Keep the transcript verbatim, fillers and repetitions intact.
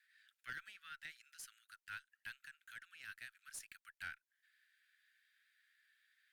பழமைவாத இந்து சமூகத்தால் டங்கன் கடுமையாக விமர்சிக்கப்பட்டார்.